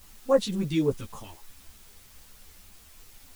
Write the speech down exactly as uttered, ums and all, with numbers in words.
What should we do with the call?